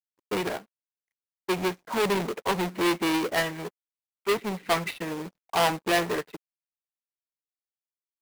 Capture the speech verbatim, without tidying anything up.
data. So use coding with OpenCV and splitting function on Blender to